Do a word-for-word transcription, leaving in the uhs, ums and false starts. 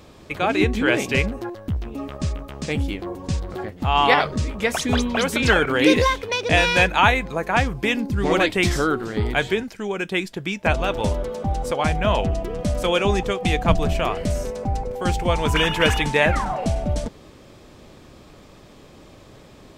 It got interesting. Doing? Thank you. Okay. Um, yeah. Guess who? There was a nerd raid, and then I like I've been through More what like it takes. Turd rage. I've been through what it takes to beat that level, so I know. So it only took me a couple of shots. First one was an interesting death.